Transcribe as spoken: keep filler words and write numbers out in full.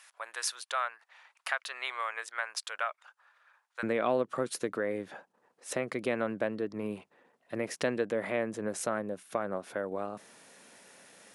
When this was done, Captain Nemo and his men stood up. Then they all approached the grave, sank again on bended knee, and extended their hands in a sign of final farewell.